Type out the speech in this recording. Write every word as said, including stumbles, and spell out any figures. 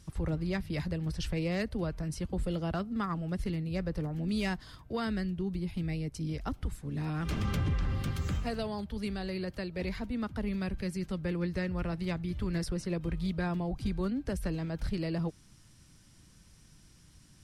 الرضيع في أحد المستشفيات والتنسيق في الغرض مع ممثل النيابة العمومية ومندوب حماية الطفولة. هذا وانتظم ليلة البارحة بمقر مركز طب الولدان والرضيع بتونس وسيلة بورقيبة موكب تسلمت خلاله